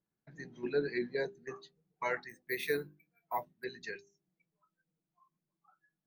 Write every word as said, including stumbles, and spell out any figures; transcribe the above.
Farms in rural areas with participation of villagers.